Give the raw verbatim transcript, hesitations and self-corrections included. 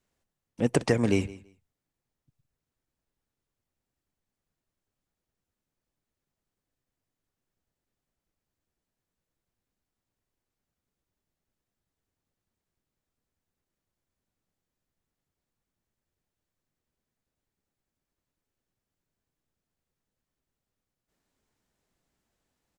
انت بتعمل ايه؟